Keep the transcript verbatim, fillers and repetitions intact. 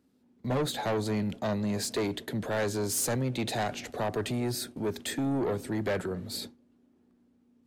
Most housing on the estate comprises semi-detached properties with two or three bedrooms.